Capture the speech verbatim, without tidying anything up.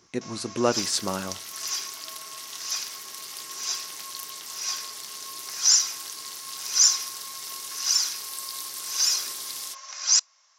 It was a bloody smile.